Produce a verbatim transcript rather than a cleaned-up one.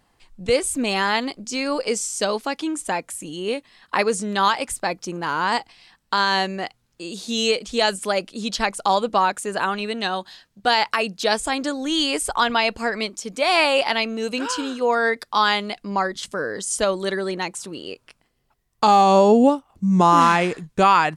This man, dude, is so fucking sexy. I was not expecting that. Um, he he has like he checks all the boxes. I don't even know, but I just signed a lease on my apartment today, and I'm moving to New York on March first. So literally next week. Oh my God!